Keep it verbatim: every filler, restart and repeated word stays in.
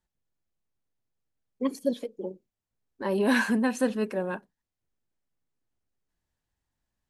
نفس الفكرة. ايوه نفس الفكرة بقى.